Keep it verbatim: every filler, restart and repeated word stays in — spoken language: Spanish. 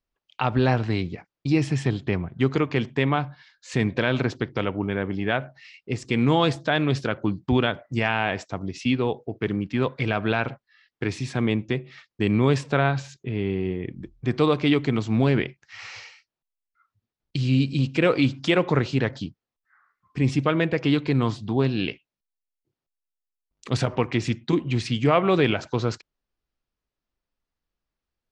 hablar de ella. Y ese es el tema. Yo creo que el tema central respecto a la vulnerabilidad es que no está en nuestra cultura ya establecido o permitido el hablar precisamente de nuestras, eh, de todo aquello que nos mueve. Y, y creo, y quiero corregir aquí, principalmente aquello que nos duele. O sea, porque si tú, yo, si yo hablo de las cosas que